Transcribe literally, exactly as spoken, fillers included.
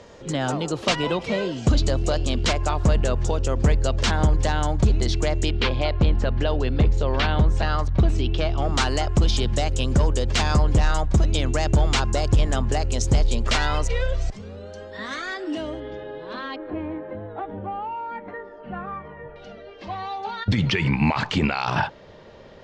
Now, nigga, fuck it, okay. Push the fucking pack off of the porch or break a pound down. Get the scrap if it happen to blow, it makes a round sounds. Pussy cat on my lap, push it back and go to town down. Putting rap on my back and I'm black and snatching crowns. I know I can't afford to stop. D J Máquina.